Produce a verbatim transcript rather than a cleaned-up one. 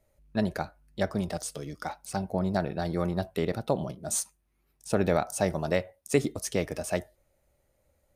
何か役に立つというか参考になる内容になっていればと思います。それでは最後までぜひお付き合いください。